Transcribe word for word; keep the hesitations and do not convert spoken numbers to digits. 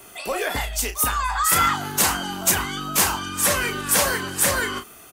Pull your hatchets out.